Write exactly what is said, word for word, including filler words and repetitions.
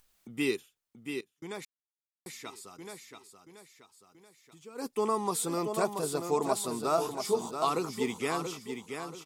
bir. bir. Günəş Şahzadə. Günəş Şahzadə. Günəş Şahzadə. Ticarət donanmasının təptəzə formasında çox arıq bir gənc, bir gənc